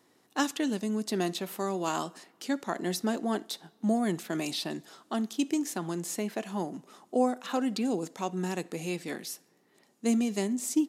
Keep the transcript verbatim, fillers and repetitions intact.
After living with dementia for a while, care partners might want more information on keeping someone safe at home or how to deal with problematic behaviors. They may then seek